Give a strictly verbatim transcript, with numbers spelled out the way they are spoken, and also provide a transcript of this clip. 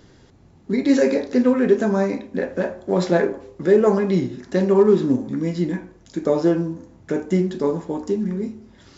weekdays I get ten dollar that time I that, that was like very long already ten dollars you know imagine ah two thousand thirteen two thousand fourteen maybe